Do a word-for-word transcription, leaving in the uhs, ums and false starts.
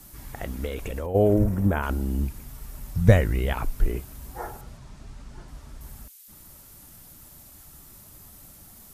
and make an old man very happy.